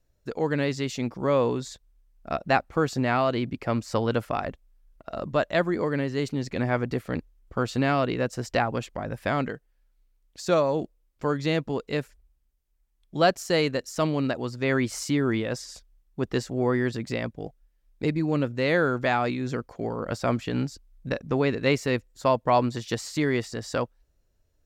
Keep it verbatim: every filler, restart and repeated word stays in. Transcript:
the organization grows, uh, that personality becomes solidified. Uh, but every organization is going to have a different personality that's established by the founder. So, for example, if let's say that someone that was very serious with this Warriors example, maybe one of their values or core assumptions, that the way that they say solve problems is just seriousness. So